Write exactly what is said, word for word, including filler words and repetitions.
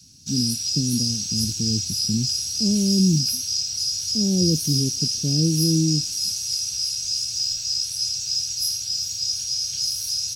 you know, stand out now that the race is finished? Um, uh, let's see here, surprises.